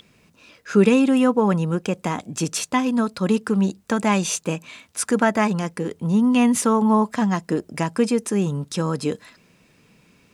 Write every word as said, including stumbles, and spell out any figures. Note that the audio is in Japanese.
フレイル予防に向けた自治体の取り組みと題して、筑波大学人間総合科学学術院教授